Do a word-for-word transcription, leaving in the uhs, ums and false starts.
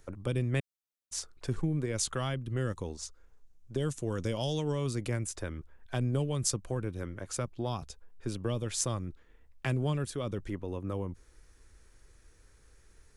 but in many to whom they ascribed miracles. Therefore they all arose against him, and no one supported him except Lot, his brother's son, and one or two other people of no importance.